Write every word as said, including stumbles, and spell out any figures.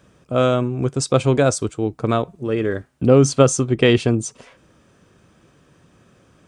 um, with a special guest, which will come out later. No specifications.